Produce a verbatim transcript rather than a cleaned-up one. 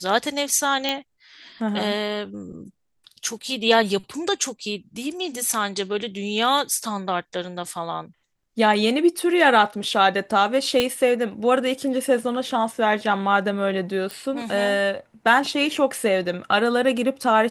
zaten efsane. Aha. Ee, Çok iyiydi. Ya yapım da çok iyi değil miydi sence? Böyle dünya standartlarında falan. Ya yeni bir tür yaratmış adeta ve şeyi sevdim. Bu arada ikinci sezona şans vereceğim madem öyle Hı diyorsun. hı. Ee, ben şeyi çok sevdim. Aralara girip tarih